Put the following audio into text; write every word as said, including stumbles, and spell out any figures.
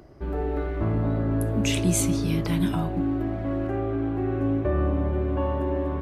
Und schließe hier deine Augen.